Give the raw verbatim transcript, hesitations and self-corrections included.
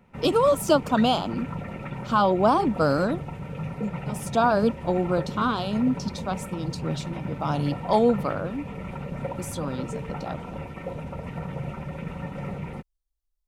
It will still come in. However, you'll start over time to trust the intuition of your body over the stories of the devil.